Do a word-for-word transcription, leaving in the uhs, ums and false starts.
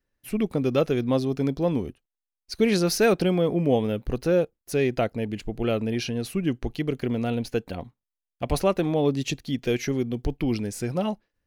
Суду кандидата відмазувати не планують. Скоріше за все, отримує умовне, проте це і так найбільш популярне рішення суддів по кіберкримінальним статтям. А послати молоді чіткий та, очевидно, потужний сигнал